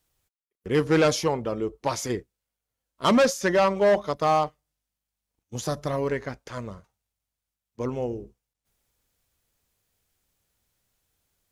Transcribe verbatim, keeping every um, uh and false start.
révélation dans le passé. Ame segango kata Moussa Traoré katana. Bolmo.